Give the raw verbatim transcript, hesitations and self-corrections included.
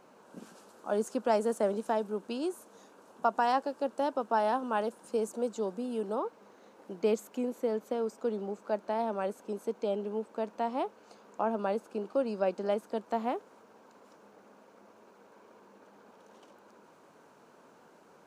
और इसकी प्राइस है सेवेंटी फाइव रुपीज़। पपाया क्या करता है, पपाया हमारे फेस में जो भी you know dead skin cells है उसको रिमूव करता है, हमारी स्किन से टैन रिमूव करता है और हमारी स्किन को रिवाइटलाइज करता है।